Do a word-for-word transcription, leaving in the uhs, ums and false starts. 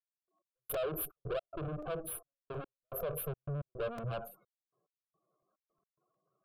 Salz gebraten hat und Wasser zu übernommen hat.